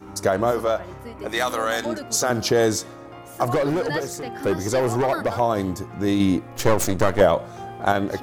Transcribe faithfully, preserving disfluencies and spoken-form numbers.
It's game over. At the other end, Sanchez. I've got a little bit of sympathy because I was right behind the Chelsea dugout, and